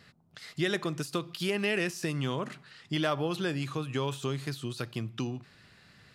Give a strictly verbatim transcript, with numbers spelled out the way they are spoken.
Y él le contestó: ¿quién eres, Señor? Y la voz le dijo: yo soy Jesús, a quien tú